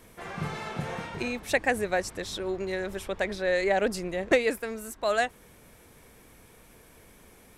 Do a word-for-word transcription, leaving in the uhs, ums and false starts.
I przekazywać też u mnie wyszło tak, że ja rodzinnie jestem w zespole.